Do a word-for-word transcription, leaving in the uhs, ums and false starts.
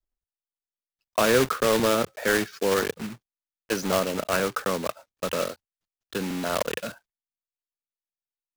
Iochroma periflorium is not an Iochroma, but a Dunalia.